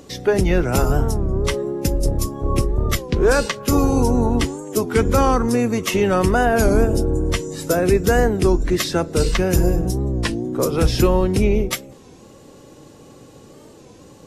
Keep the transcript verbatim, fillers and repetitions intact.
spegnerà. E tu, tu che dormi vicino a me, stai ridendo chissà perché, cosa sogni?